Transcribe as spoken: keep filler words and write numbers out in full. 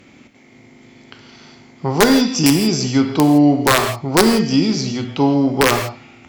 выйти из ютуба выйди из ютуба